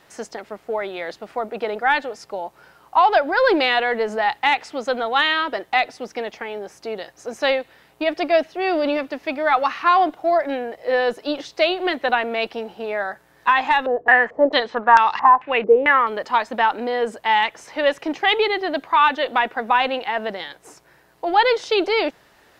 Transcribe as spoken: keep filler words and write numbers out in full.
assistant for four years before beginning graduate school. All that really mattered is that X was in the lab and X was going to train the students. And so you have to go through and you have to figure out, well, how important is each statement that I'm making here? I have a, a sentence about halfway down that talks about Miz X, who has contributed to the project by providing evidence. Well, what did she do?